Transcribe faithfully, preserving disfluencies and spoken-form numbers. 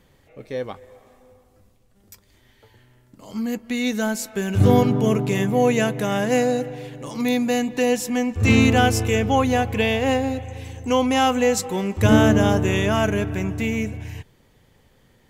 Ok, va. No me pidas perdón porque voy a caer. No me inventes mentiras que voy a creer. No me hables con cara de arrepentido.